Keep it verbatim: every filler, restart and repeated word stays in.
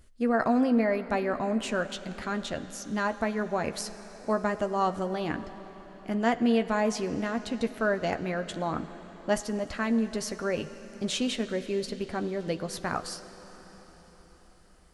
You are only married by your own church and conscience, not by your wife's or by the law of the land. And let me advise you not to defer that marriage long, lest in the time you disagree, and she should refuse to become your legal spouse.